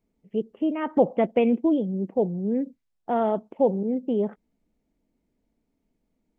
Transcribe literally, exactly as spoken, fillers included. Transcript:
ที่หน้าปกจะเป็นผู้หญิงผมเอ่อผมสี